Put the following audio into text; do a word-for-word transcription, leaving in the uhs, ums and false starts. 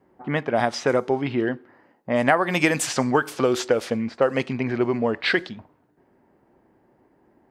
document that I have set up over here. And now we're going to get into some workflow stuff and start making things a little bit more tricky.